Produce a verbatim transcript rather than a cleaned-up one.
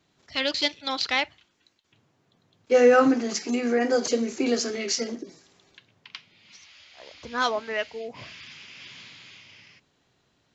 Kan du ikke sende den over Skype? Jo jo, men den skal lige render til mine filer, så jeg ikke sende den. Den har bare med at være god.